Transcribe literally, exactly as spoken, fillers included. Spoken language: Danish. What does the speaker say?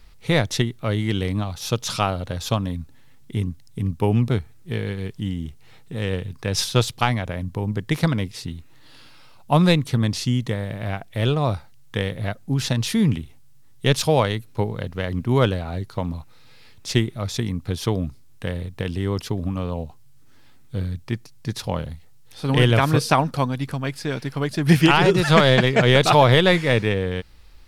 hertil og ikke længere, så træder der sådan en, en, en bombe øh, i, øh, der, så sprænger der en bombe. Det kan man ikke sige. Omvendt kan man sige, at der er aldre, der er usandsynlige. Jeg tror ikke på, at hverken du eller jeg kommer til at se en person, der, der lever to hundrede år. Øh, det, det tror jeg ikke. Så nogle eller gamle for... soundkonger, de kommer ikke til at, det kommer ikke til at blive virkelighed? Nej, det tror jeg ikke. Og jeg tror heller ikke, at... Øh,